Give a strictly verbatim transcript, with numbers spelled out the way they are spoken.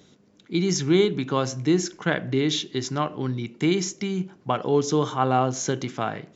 It is great because this crab dish is not only tasty but also halal certified.